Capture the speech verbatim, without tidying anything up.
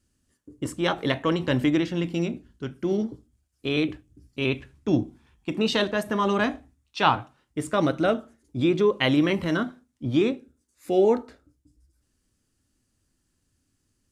इसकी आप electronic configuration लिखेंगे तो टू एट एट टू, कितनी शेल का इस्तेमाल हो रहा है? चार। इसका मतलब ये जो एलिमेंट है ना, ये फोर्थ